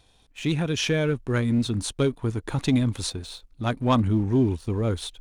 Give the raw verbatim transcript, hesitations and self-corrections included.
She had a share of brains and spoke with a cutting emphasis, like one who ruled the roast.